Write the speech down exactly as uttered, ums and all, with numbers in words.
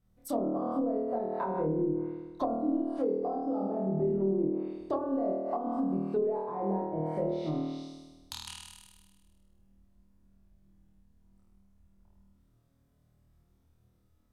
Turn Western Avenue. Continue straight onto Ahmadu Bello Way. Turn left onto Victoria Island Extension.